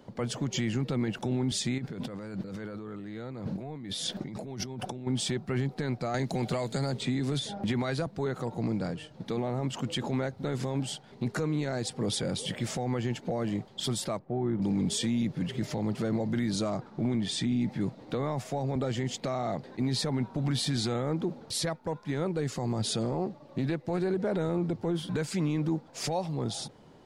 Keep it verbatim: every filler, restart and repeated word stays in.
para discutir juntamente com o município, através da vereadora Liana Gomes, em conjunto com o município, para a gente tentar encontrar alternativas de mais apoio àquela comunidade. Então nós vamos discutir como é que nós vamos encaminhar esse processo, de que forma a gente pode solicitar apoio do município, de que forma a gente vai mobilizar o município. Então é uma forma da gente estar inicialmente publicizando, se apropriando da informação e depois deliberando, depois definindo formas